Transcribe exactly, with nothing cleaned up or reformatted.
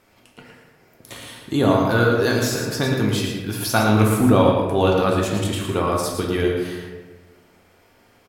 Ja, szerintem is számomra fura volt az, és most is fura az, hogy